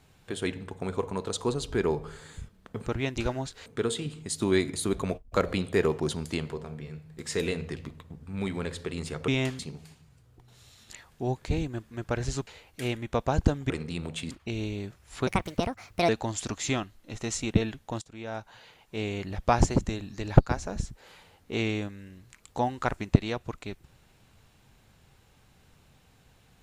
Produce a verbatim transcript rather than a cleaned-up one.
empezó a ir un poco mejor con otras cosas, pero, Súper bien, digamos. pero sí, estuve, estuve como carpintero pues un tiempo también. Excelente, pi- muy buena experiencia, aprendí Bien. muchísimo. Ok, me, me parece súper. Eh, mi papá también Aprendí muchísimo. eh, fue de carpintero, pero de construcción, es decir, él construía eh, las bases de, de las casas em, con carpintería porque